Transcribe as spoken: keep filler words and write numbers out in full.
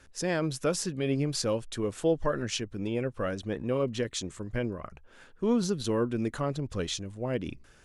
Sams thus admitting himself to a full partnership in the enterprise met no objection from Penrod, who was absorbed in the contemplation of Whitey.